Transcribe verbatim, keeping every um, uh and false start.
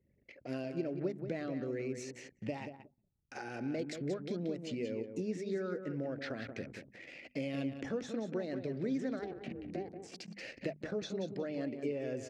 uh, you know, with boundaries that Uh, makes working with you easier and more attractive. And personal brand, the reason I'm convinced that personal brand is